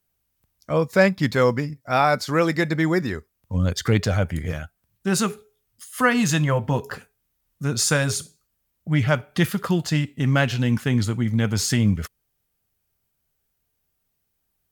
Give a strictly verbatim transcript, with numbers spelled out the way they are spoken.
Oh, thank you, Toby. Uh, it's really good to be with you. Well, it's great to have you here. There's a phrase in your book that says, we have difficulty imagining things that we've never seen before.